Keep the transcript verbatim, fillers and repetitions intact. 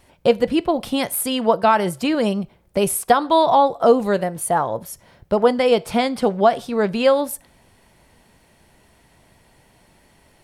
If the people can't see what God is doing, they stumble all over themselves. But when they attend to what he reveals,